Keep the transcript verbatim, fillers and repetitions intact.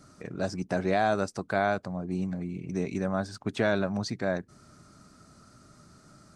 eh, las guitarreadas, tocar, tomar vino y, y, de- y demás, escuchar la música